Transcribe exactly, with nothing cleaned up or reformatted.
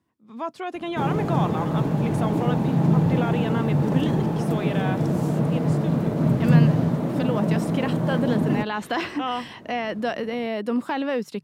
Vad tror du att det kan göra med galan? Att liksom från ett Partille Arena med publik så är det helt stort. Ja, men förlåt, jag skrattade lite när jag läste. Ja. de, de själva uttrycker